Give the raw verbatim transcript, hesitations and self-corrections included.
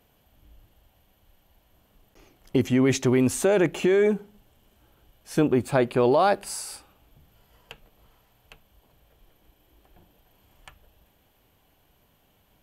If you wish to insert a cue, simply take your lights,